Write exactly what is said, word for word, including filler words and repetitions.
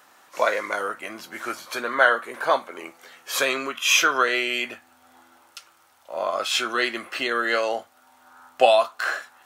by Americans because it's an American company. Same with Charade, uh, Charade Imperial, Buck,